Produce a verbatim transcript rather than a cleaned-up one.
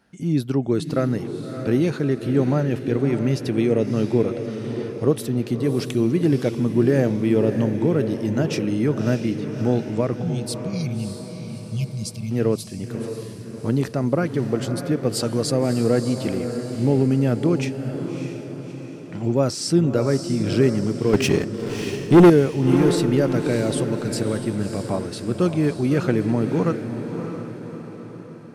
И с другой стороны. Приехали к ее маме впервые вместе в ее родной город. Родственники девушки увидели, как мы гуляем в ее родном городе, и начали ее гнобить. Мол, варгуец по имени. Нет не родственников. У них там браки в большинстве под согласованию родителей. Мол, у меня дочь, у вас сын, давайте их женим и прочее. Или у нее семья такая особо консервативная попалась. В итоге уехали в мой город.